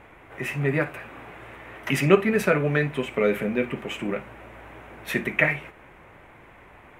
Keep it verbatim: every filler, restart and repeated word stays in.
es inmediata. Y si no tienes argumentos para defender tu postura, se te cae.